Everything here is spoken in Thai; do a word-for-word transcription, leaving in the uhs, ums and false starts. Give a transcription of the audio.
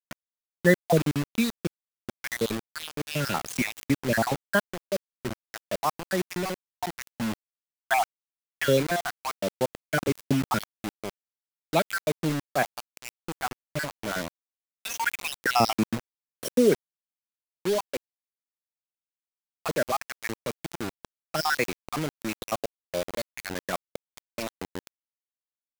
ในคนที่เสียชีวิตแล้วนั่นก็เป็นแต่ว่าไม่ต้องเธอหน้าแต่ว่าการประชุมผ่านและการประชุมแบบการงานการพูดด้วยเขาจะว่าเป็นคนที่อยู่ใต้ถ้ามันมีเขาของการจับ